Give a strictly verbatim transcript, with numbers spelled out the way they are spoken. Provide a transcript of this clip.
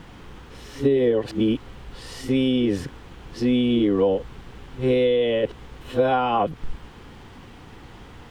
thirty, six, zero, eight, five.